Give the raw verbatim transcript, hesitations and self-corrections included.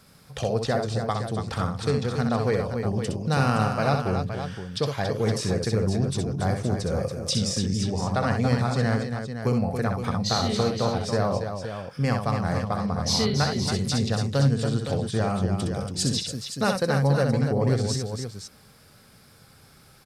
头家就是帮助他，所以你就看到会有炉主。那白拉屯就还维持了这个炉主来负责祭祀义务。当然，因为他现在规模非常庞大，所以都还是要庙方来帮忙。那以前进香真的就是头家炉主的事情。那真南宫在民国六十